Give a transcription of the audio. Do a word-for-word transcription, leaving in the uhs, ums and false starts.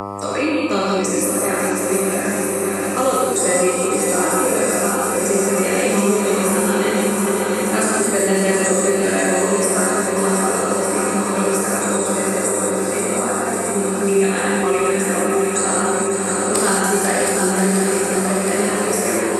Sovintoamisesta käsittelyä. Aloitukseen liittyvistä asioista ja sitten vielä ihan muutama sananen. Kasvuspeten jaksotyötä ja koulutusta mahdollista kasvuspeten minkälainen poliittista on osana sisäistä